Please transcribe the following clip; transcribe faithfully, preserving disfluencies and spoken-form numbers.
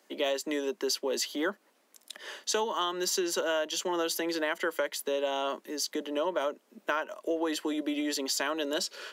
you guys knew that this was here. So um, this is uh, just one of those things in After Effects that uh, is good to know about. Not always will you be using sound in this,